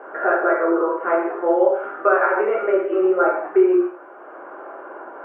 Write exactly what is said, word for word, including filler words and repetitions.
cut like a little tiny hole, but I didn't make any like big